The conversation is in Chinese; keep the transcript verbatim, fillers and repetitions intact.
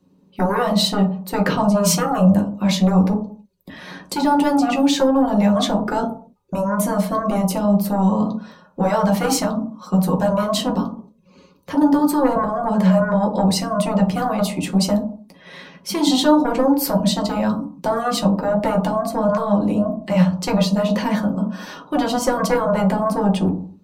永远是最靠近心灵的二十六度。这张专辑中收录了两首歌，名字分别叫做《我要的飞翔》和《左半边翅膀》，它们都作为芒果台某偶像剧的片尾曲出现。现实生活中总是这样，当一首歌被当作闹铃，哎呀，这个实在是太狠了，或者是像这样被当作主